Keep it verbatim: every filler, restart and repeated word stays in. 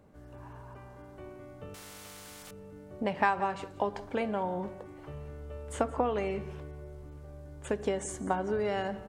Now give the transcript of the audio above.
Necháváš odplynout cokoliv, co tě svazuje,